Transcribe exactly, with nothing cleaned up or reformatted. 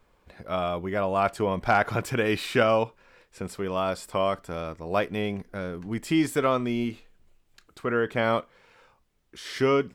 Uh, we got a lot to unpack on today's show since we last talked. Uh, the Lightning, uh, we teased it on the Twitter account, should